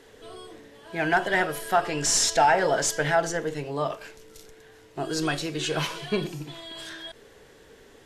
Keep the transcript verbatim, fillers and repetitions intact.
You know, not that I have a fucking stylist, but how does everything look? Well, this is my T V show.